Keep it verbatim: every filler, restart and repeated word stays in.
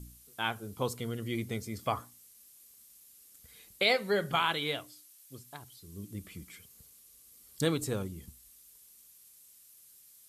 after the post-game interview, he thinks he's fine. Everybody else was absolutely putrid. Let me tell you,